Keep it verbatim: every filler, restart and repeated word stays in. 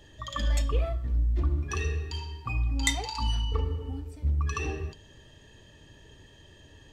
You like it?